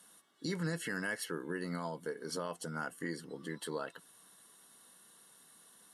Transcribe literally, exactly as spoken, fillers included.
Even if you're an expert, reading all of it is often not feasible due to lack of